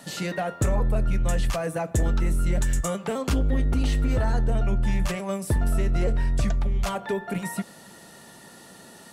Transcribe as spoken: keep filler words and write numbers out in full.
Cheia da tropa que nós faz acontecer, andando muito inspirada no que vem, lança um C D, tipo um ator principal.